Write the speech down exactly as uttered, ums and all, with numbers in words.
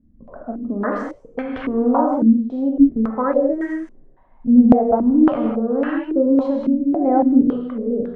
course, and cows and sheep and horses, and their body and mind, for we shall drink the milk and eat the meat.